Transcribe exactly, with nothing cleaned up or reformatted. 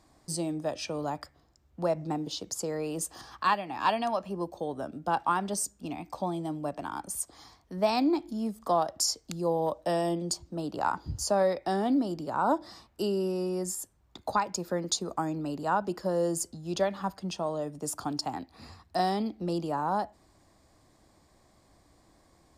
Zoom virtual like web membership series. I don't know. I don't know what people call them, but I'm just, you know, calling them webinars. Then you've got your earned media. So earned media is quite different to own media because you don't have control over this content. Earned media